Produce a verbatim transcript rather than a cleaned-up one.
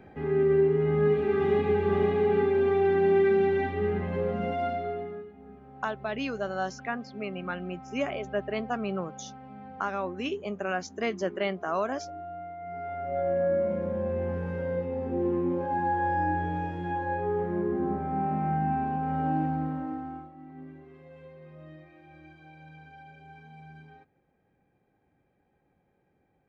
El període de descans mínim al migdia és de trenta minuts, a gaudir entre les tretze i trenta hores.